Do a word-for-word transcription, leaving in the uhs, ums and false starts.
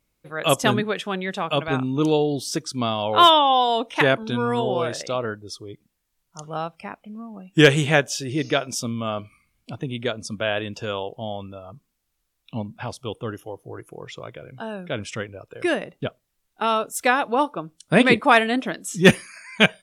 Tell in, me which one you're talking up about. Up in little old Six Mile. Oh, Captain, Captain Roy. Roy Stoddard this week. I love Captain Roy. Yeah, he had he had gotten some. Uh, I think he'd gotten some bad intel on uh, on House Bill thirty-four forty-four, so I got him oh. got him straightened out there. Good. Yeah. Uh, Scott, welcome. Thank you. You made quite an entrance. Yeah.